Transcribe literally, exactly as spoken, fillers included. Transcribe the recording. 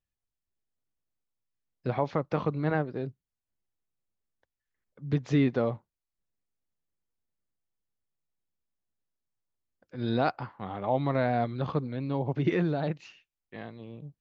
الحفرة بتاخد منها بتقل. بتزيد اه. لا، مع العمر بناخد منه وهو بيقل عادي يعني.